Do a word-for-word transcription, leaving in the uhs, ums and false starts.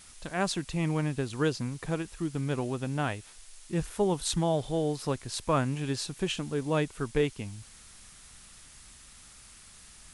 To ascertain when it has risen, cut it through the middle with a knife. If full of small holes like a sponge, it is sufficiently light for baking.